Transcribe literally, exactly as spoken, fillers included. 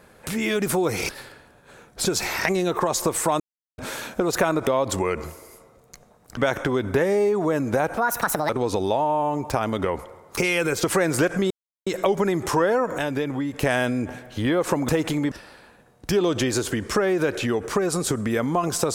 beautifully. It's just hanging across the front. It was kind of God's word. Back to a day when that was possible. That was a long time ago. Here, that's the friends. Let me open in prayer, and then we can hear from taking me. Dear Lord Jesus, we pray that your presence would be amongst us.